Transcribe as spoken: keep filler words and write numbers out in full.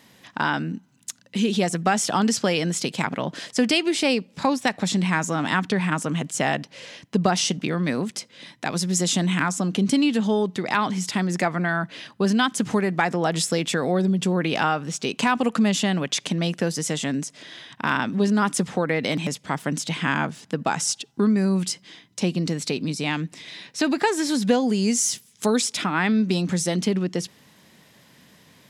Um, he, he has a bust on display in the state capitol. So Dave Boucher posed that question to Haslam after Haslam had said the bust should be removed. That was a position Haslam continued to hold throughout his time as governor, was not supported by the legislature or the majority of the State Capitol Commission, which can make those decisions, um, was not supported in his preference to have the bust removed, taken to the State Museum. So because this was Bill Lee's first time being presented with this